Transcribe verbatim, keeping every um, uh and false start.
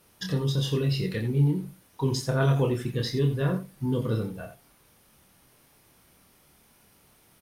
que no s'assoleixi aquest mínim, constarà la qualificació de "no presentat".